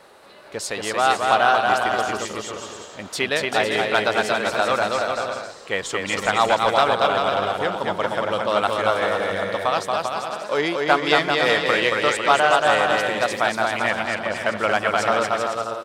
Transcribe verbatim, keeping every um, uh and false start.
que se que lleva se lleva para distintos usos. En Chile, en Chile hay, hay plantas desalinizadoras que suministran agua potable para la población, como por ejemplo toda la ciudad de Antofagasta. Hoy, Hoy también hay eh, proyectos para, para distintas faenas mineras. Por ejemplo, el año pasado